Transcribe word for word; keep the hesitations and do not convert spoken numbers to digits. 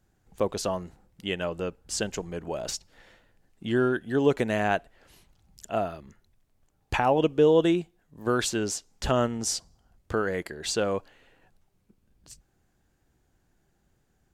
focus on, you know, the central Midwest. You're you're looking at um, palatability versus tons per acre. So